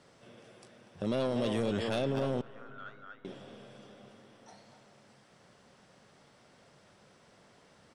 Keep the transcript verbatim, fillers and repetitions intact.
فما هو مجهول الحال وما هو